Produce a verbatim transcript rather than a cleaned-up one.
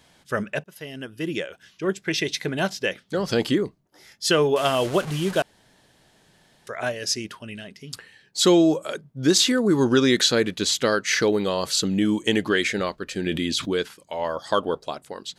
from Epiphan Video. George, appreciate you coming out today. No, thank you. So uh, what do you got for I S E twenty nineteen? So uh, this year we were really excited to start showing off some new integration opportunities with our hardware platforms.